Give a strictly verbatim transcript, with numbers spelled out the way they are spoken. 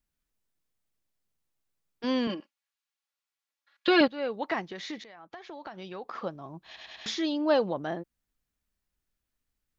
嗯。对对，我感觉是这样，但是我感觉有可能是因为我们